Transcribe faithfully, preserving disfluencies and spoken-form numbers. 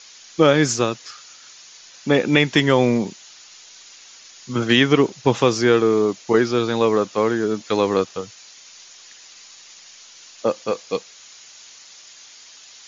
Não é, exato. Nem, nem tinham vidro para fazer uh, coisas em laboratório, entre laboratório. Ah, ah, ah.